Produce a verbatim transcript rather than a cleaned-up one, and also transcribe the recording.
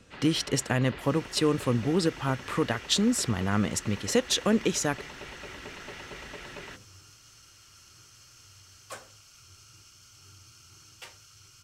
Dicht ist eine Produktion von Bose Park Productions. Mein Name ist Micky Sitsch und ich sag